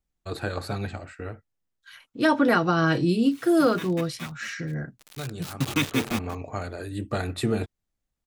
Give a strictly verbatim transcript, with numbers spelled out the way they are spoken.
呃，才有三个小时，要不了吧，一个多小时。那你还蛮速度蛮快的，一般基本